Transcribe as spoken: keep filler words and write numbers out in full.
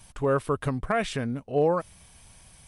software for compression or